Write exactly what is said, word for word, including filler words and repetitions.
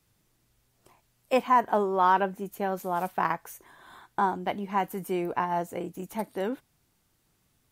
It had a lot of details, a lot of facts um, that you had to do as a detective.